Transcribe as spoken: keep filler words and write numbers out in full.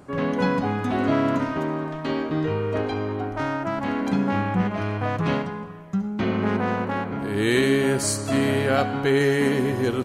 Este aperto